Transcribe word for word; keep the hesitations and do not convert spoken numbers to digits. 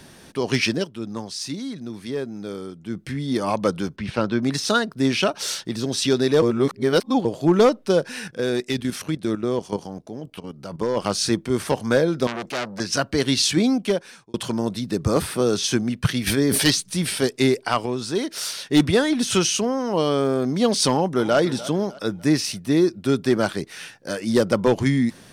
Originaires de Nancy, ils nous viennent depuis, ah bah depuis fin deux mille cinq déjà. Ils ont sillonné l'air le roulotte euh, et du fruit de leur rencontre, d'abord assez peu formelle dans le cadre des apéri-swing, autrement dit des bofs semi-privés, festifs et arrosés. Eh bien, ils se sont euh, mis ensemble. Là, ils ont décidé de démarrer. Euh, il y a d'abord eu